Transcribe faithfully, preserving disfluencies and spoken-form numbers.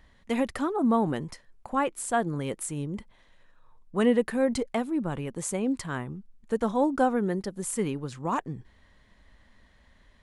There had come a moment, quite suddenly it seemed, when it occurred to everybody at the same time that the whole government of the city was rotten.